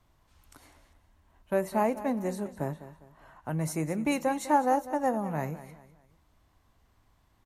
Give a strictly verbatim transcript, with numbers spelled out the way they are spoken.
Roedd rhaid mynd i'r swper, ond nes i ddim byd o'n siarad, meddai fy ngwraig.